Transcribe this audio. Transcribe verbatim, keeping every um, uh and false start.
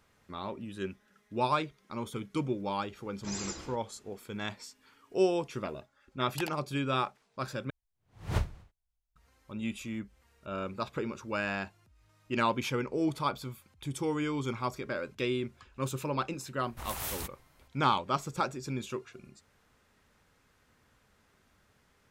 out using Y and also double Y for when someone's going to cross or finesse or trivella. Now, if you don't know how to do that, like I said, on YouTube, um, that's pretty much where, you know, I'll be showing all types of tutorials and how to get better at the game, and also follow my Instagram, AlphaSoldier. Now, that's the tactics and instructions.